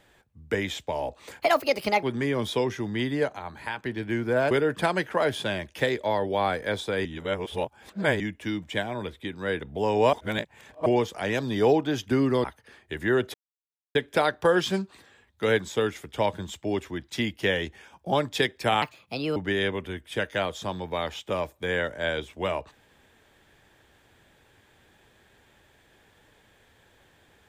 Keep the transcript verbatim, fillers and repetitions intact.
baseball. Hey, don't forget to connect with me on social media. I'm happy to do that. Twitter, Tommy Krysan, K R Y S A. My YouTube channel that's getting ready to blow up. And of course, I am the oldest dude on. If you're a TikTok person, go ahead and search for Talking Sports with T K on TikTok, and you will be able to check out some of our stuff there as well.